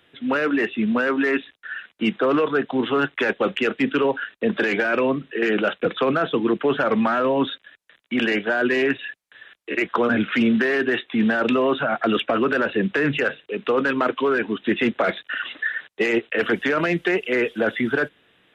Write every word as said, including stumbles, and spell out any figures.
muebles, inmuebles y todos los recursos que a cualquier título entregaron eh, las personas o grupos armados ilegales eh, con el fin de destinarlos a, a los pagos de las sentencias, eh, todo en el marco de justicia y paz. Eh, efectivamente, eh, la cifra